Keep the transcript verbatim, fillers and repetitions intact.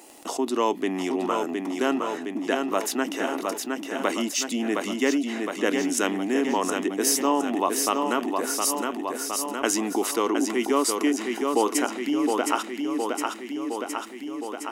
خود را به نیرومند بودن دعوت نکرد و هیچ دین دیگری در این زمینه مانند اسلام موفق نبوده است. از این گفتار او پیداست که با تعبیر به